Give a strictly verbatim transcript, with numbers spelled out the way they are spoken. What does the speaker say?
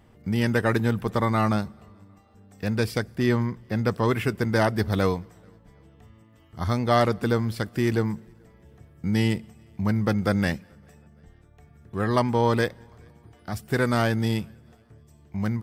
നീ എൻ്റെ കടിഞ്ഞൂൽ പുത്രനാണ്, എൻ്റെ ശക്തിയും എൻ്റെ പൗരുഷത്തിൻ്റെ ആദ്യഫലവും. അഹങ്കാരത്തിലും ശക്തിയിലും നീ മുൻപൻ തന്നെ. വെള്ളം പോലെ അസ്ഥിരനായ നീ മുൻപ്